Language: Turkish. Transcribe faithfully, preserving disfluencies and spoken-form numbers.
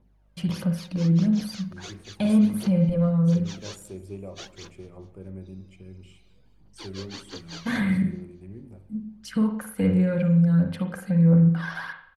Yeşil fasulye biliyor musun? Yeşil En fasulye. sevdiğim abi. Senin biraz sebzeyle al- çok şey alıp veremediğin şeymiş. Seviyor musun yani? Çok seviyor demeyeyim de. Çok seviyorum ya, çok seviyorum.